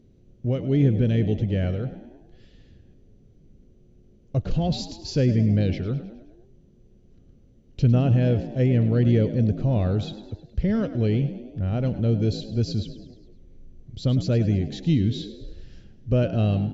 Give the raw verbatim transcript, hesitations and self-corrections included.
what we have been able to gather, a cost-saving measure to not have A M radio in the cars. Apparently, now I don't know this, this is, some say the excuse, but um,